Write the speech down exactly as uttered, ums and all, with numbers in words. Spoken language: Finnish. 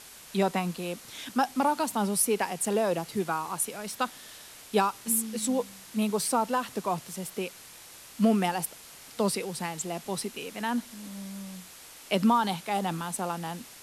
jotenkin, mä, mä rakastan susta siitä, että sä löydät hyvää asioista. Ja mm. su, niin kun sä oot lähtökohtaisesti mun mielestä tosi usein silleen positiivinen. Mm. Että mä oon ehkä enemmän sellainen